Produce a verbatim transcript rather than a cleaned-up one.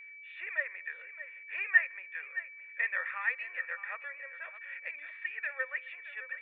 She made me do it. He made me do it. And they're hiding and they're covering themselves. And you see their relationship is